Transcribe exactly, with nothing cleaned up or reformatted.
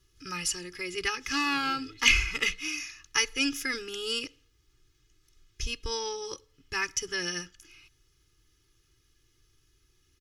my side of crazy dot com. I think for me, people back to the